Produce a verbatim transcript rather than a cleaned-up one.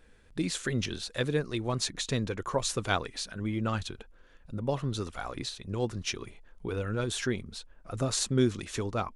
These fringes evidently once extended across the valleys and were united, and the bottoms of the valleys, in northern Chile, where there are no streams, are thus smoothly filled up.